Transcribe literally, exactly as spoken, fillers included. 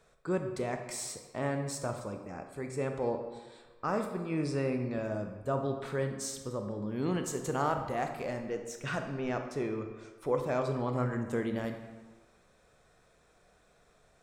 good decks and stuff like that. For example, I've been using uh, Double Prince with a balloon. It's it's an odd deck, and it's gotten me up to four thousand one hundred thirty-nine